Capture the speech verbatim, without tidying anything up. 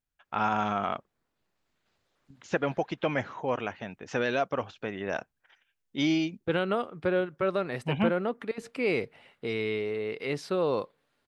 ah, se ve un poquito mejor la gente, se ve la prosperidad. Y Pero no, pero, perdón, este, ujú, pero ¿no crees que eh, eso